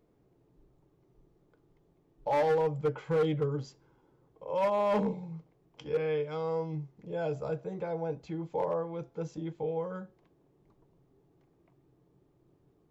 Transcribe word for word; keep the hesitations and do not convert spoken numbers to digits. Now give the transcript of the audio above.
all of the craters. Oh, okay, um, yes, I think I went too far with the C four.